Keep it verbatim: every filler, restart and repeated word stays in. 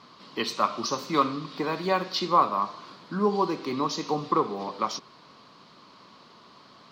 Esta acusación quedaría archivada luego de que no se comprobó la